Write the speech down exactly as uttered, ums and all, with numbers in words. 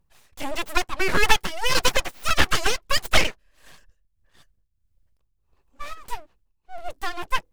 現実だって無風だって言えるとこ全て言ってきて、なんで認めて